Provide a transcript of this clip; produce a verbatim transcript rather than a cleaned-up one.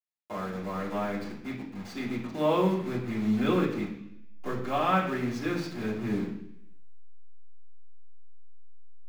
part of our lives that people can see. Be clothed with humility, for God resisted who?